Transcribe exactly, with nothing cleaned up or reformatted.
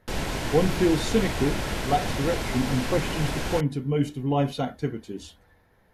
One feels cynical, lacks direction, and questions the point of most of life's activities.